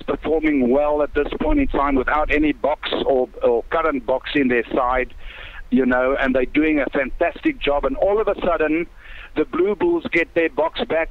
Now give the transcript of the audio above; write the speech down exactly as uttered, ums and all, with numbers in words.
performing well at this point in time without any box or, or current box in their side, you know, and they're doing a fantastic job. And all of a sudden, the Blue Bulls get their box back.